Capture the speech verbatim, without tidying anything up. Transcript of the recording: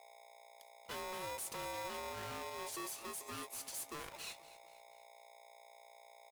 Standing meanwhile uses his beats to splash.